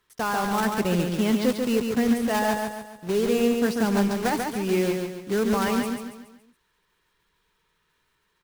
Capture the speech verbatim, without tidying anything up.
Style marketing. You can't just be a princess waiting for someone to rescue you. Your mind